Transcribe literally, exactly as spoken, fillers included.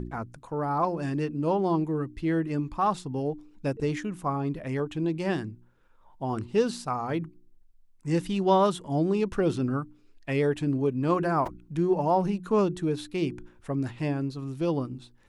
at the corral, and it no longer appeared impossible that they should find Ayrton again. On his side, if he was only a prisoner, Ayrton would no doubt do all he could to escape from the hands of the villains.